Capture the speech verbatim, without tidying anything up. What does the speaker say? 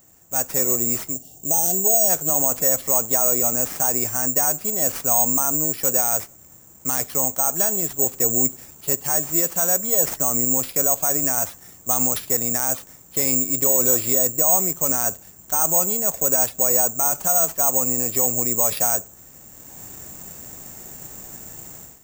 و تروریسم و انواع اقدامات افراط‌گرایانه صریحاً در دین اسلام ممنوع شده است. مکرون قبلا نیز گفته بود که تجزیه طلبی اسلامی مشکل آفرین است و مشکل این است که این ایدئولوژی ادعا می کند قوانین خودش باید برتر از قوانین جمهوری باشد.